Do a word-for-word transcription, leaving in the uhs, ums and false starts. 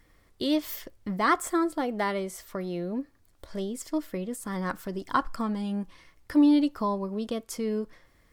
If that sounds like that is for you, please feel free to sign up for the upcoming community call where we get to